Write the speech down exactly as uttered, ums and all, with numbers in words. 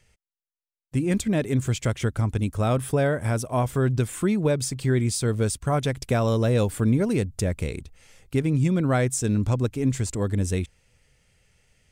The internet infrastructure company Cloudflare has offered the free web security service Project Galileo for nearly a decade, giving human rights and public interest organizations